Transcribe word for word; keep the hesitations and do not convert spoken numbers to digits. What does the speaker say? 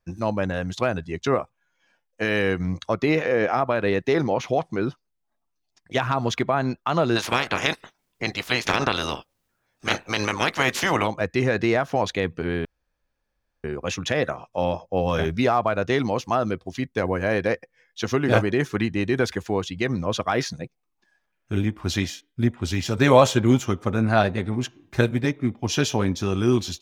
når man er administrerende direktør. Øhm, og det øh, arbejder jeg delt med også hårdt med. Jeg har måske bare en anderledes vej derhen, end de fleste andre ledere. Men, men man må ikke være i tvivl om, at det her det er for at skabe øh, resultater, og, og øh, vi arbejder delt med også meget med profit, der hvor jeg er i dag. Selvfølgelig ja. gør vi det, fordi det er det, der skal få os igennem, også rejsen, ikke? Lige præcis, lige præcis. Og det er jo også et udtryk for den her, jeg kan huske, kaldte vi det ikke en procesorienteret ledelse